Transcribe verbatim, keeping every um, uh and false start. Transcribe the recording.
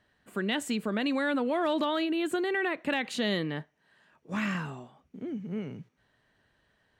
For Nessie, from anywhere in the world, all you need is an internet connection. Wow. Mm-hmm.